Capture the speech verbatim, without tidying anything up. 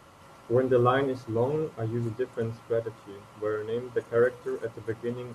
When the line is long, I use a different strategy, where I name the character at the beginning